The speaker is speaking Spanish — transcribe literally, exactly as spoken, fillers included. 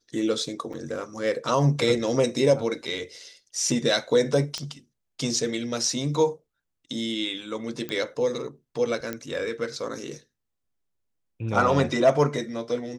Y los cinco mil de la mujer. Aunque no mentira, porque si te das cuenta, qui- quince mil más cinco y lo multiplicas por, por la cantidad de personas y es. Ah, no, No, mentira, porque no todo el mundo